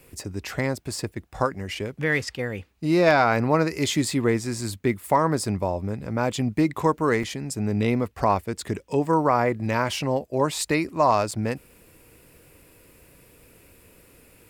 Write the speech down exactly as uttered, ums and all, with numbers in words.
to the Trans-Pacific Partnership. Very scary. Yeah, and one of the issues he raises is Big Pharma's involvement. Imagine big corporations in the name of profits could override national or state laws meant